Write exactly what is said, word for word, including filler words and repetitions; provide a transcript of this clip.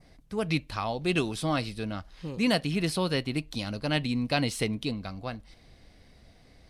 拄啊日头要落山的时阵啊，嗯、你若伫迄个所在伫咧行，就敢若人间的仙境共款。